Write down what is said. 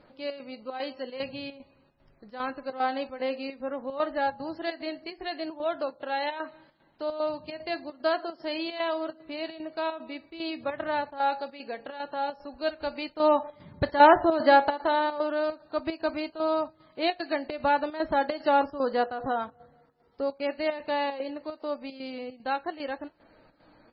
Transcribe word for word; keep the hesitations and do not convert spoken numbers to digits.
के विधवाई चलेगी, जांच करवानी पड़ेगी। फिर और जा दूसरे दिन तीसरे दिन और डॉक्टर आया तो कहते गुर्दा तो सही है, और फिर इनका बीपी बढ़ रहा था, कभी घट रहा था, शुगर कभी तो पचास हो जाता था और कभी कभी तो एक घंटे बाद में साढ़े चार सौ हो जाता था। तो कहते हैं कि इनको तो भी दाखिल ही रखना।